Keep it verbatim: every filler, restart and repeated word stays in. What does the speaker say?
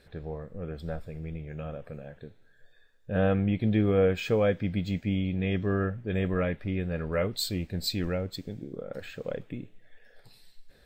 or, or there's nothing, meaning you're not up and active. Um, you can do a show I P B G P neighbor, the neighbor I P, and then routes. So you can see routes. You can do a show I P.